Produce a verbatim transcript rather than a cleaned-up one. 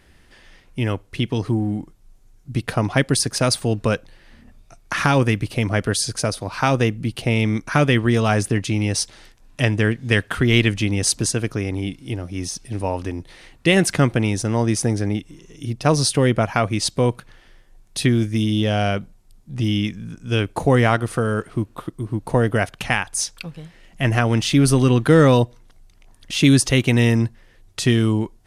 you know, people who become hyper successful, but how they became hyper successful, how they became, how they realized their genius and their, their creative genius specifically. And he, you know, he's involved in dance companies and all these things. And he, he tells a story about how he spoke to the, uh, the, the choreographer who, who choreographed Cats. Okay. And how when she was a little girl, she was taken in to